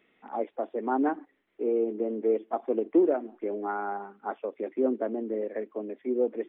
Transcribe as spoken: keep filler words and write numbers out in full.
a esta semana eh, dende Espazo Lectura, que é unha asociación tamén de reconocido